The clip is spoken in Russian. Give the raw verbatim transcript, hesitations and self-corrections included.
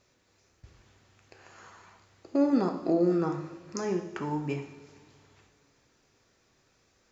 уно уно на ютубе